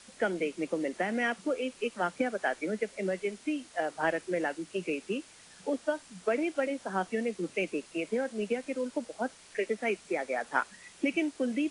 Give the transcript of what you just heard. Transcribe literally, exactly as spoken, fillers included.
कम देखने को मिलता है। मैं आपको एक एक वाकया बताती हूँ। जब इमरजेंसी भारत में लागू की गई थी, उस वक्त बड़े बड़े सहाफियों ने घुटने टेक किए थे और मीडिया के रोल को बहुत क्रिटिसाइज किया गया था। लेकिन कुलदीप